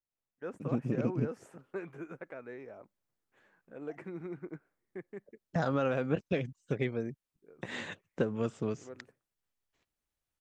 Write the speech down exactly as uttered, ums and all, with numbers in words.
يا اسطى وحشه قوي يا اسطى انت بتضحك على ايه يا عم؟ قال لك يا عم انا بحب الحاجات السخيفة دي. يا اسطى طب بص بص. قول لي.